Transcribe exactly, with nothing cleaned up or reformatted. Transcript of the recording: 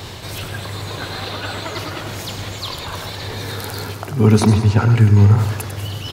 Du würdest mich nicht anlügen, oder?